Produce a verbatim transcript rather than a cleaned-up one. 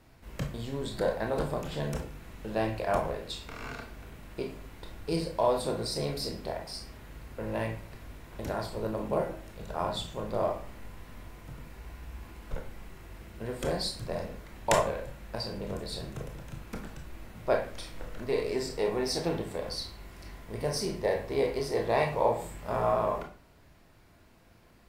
use the another function rank average. It is also the same syntax. Rank, it asks for the number, it asks for the reference, then order ascending or descending. But there is a very subtle difference. We can see that there is a rank of uh,